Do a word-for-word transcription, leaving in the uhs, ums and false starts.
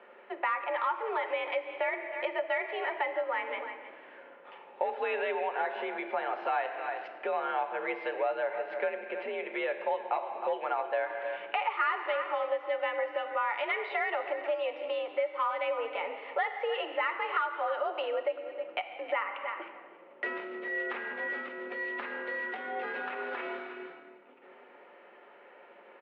Back, and Austin Littman is third is a third-team offensive lineman. Hopefully they won't actually be playing outside. It's going off the recent weather. It's going to continue to be a cold, uh, cold one out there. It has been cold this November so far, and I'm sure it'll continue to be this holiday weekend. Let's see exactly how cold it will be with Zach.